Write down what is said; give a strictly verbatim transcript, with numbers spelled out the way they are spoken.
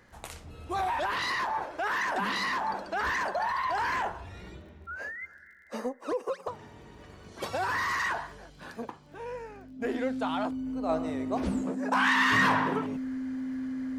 내 이럴 줄 알았어. 끝 아니에요 이거?